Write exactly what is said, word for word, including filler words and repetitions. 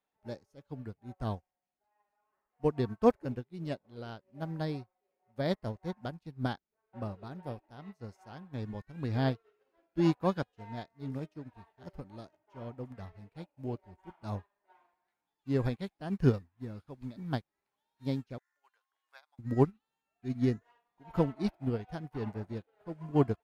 Lệ sẽ không được đi tàu. Một điểm tốt cần được ghi nhận là năm nay vé tàu Tết bán trên mạng mở bán vào tám giờ sáng ngày một tháng mười hai. Tuy có gặp trở ngại nhưng nói chung thì khá thuận lợi cho đông đảo hành khách mua từ phút đầu. Nhiều hành khách tán thưởng nhờ không nghẽn mạch, nhanh chóng mua được vé mong muốn. Tuy nhiên, cũng không ít người than phiền về việc không mua được